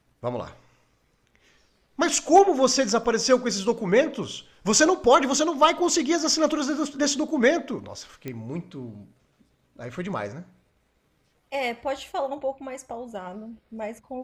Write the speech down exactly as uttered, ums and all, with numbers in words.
Vamos lá. Mas como você desapareceu com esses documentos? Você não pode, você não vai conseguir as assinaturas desse documento. Nossa, fiquei muito... Aí foi demais, né? É, pode falar um pouco mais pausado, mais com